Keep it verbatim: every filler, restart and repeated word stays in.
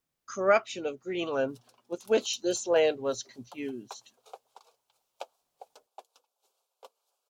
corruption of Greenland, with which this land was confused.